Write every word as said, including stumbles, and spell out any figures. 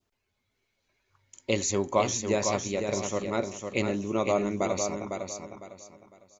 El seu cos ja s'havia transformat en el d'una dona embarassada.